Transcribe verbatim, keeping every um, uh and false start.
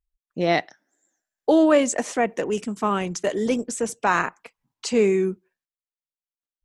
Yeah. Always a thread that we can find that links us back to